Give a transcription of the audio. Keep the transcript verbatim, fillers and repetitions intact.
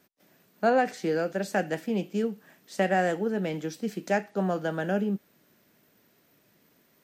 L'elecció del traçat definitiu serà degudament justificat com el de menor impacte.